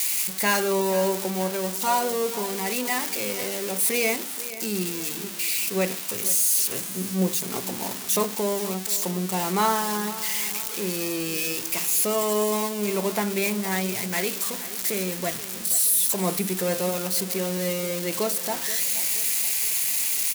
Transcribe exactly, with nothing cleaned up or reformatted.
pescado como rebozado con harina, que lo fríen y, y bueno, pues mucho, ¿no? Como choco, pues como un calamar, y cazón, y luego también hay, hay marisco, que bueno, es como típico de todos los sitios de, de costa.